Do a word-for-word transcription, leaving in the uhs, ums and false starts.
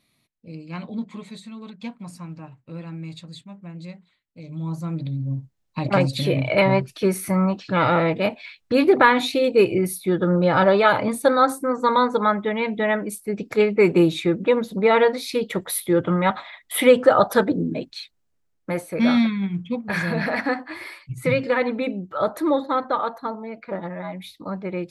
E, yani onu profesyonel olarak yapmasan da öğrenmeye çalışmak bence e, muazzam bir duygu. Herkes Evet, için ki, öyle düşünüyorum. evet kesinlikle öyle. Bir de ben şeyi de istiyordum bir ara. Ya insan aslında zaman zaman dönem dönem istedikleri de değişiyor biliyor musun? Bir arada şey çok istiyordum ya. Sürekli ata binmek mesela. Hmm, çok güzel. Sürekli hani bir atım olsa hatta at almaya karar vermiştim o derece.